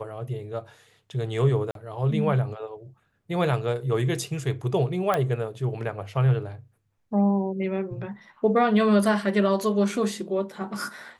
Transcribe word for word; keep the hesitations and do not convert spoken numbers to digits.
然后点一个这个牛油的，然后另外两嗯，个呢，另外两个有一个清水不动，另外一个呢就我们两个商量着来。哦，明白明白。我不知道你有没有在海底捞做过寿喜锅汤。